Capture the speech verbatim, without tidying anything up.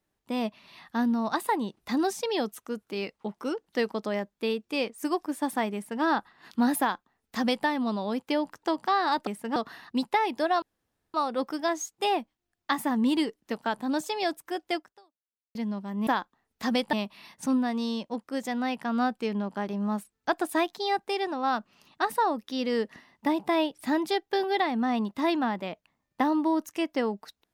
であの朝に楽しみを作っておくということをやっていて、すごく些細ですが、まあ、朝食べたいものを置いておくとか、あとですが見たいドラマを録画して朝見るとか楽しみを作っておくとるのがね、さ食べたい、ね、そんなに億じゃないかなっていうのがあります。あと最近やっているのは、朝起きるだいたいさんじゅっぷんぐらい前にタイマーで暖房をつけておく